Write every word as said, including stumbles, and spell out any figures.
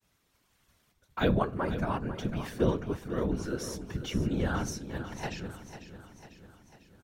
I want my garden to be filled with roses, petunias and passion.